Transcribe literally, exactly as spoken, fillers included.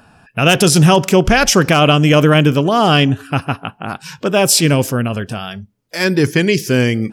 Now, that doesn't help Kilpatrick out on the other end of the line, but that's, you know, for another time. And if anything,